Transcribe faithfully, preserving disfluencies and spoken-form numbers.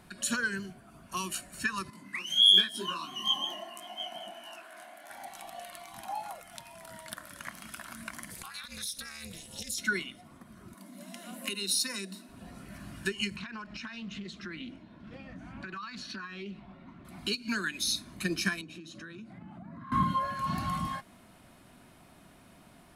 The tomb of Philip of Macedon. I understand history. It is said that you cannot change history, but I say ignorance can change history.